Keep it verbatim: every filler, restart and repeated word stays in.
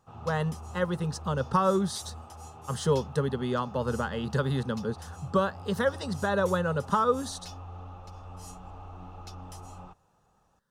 when everything's unopposed. I'm sure W W E aren't bothered about A E W's numbers, but if everything's better when unopposed,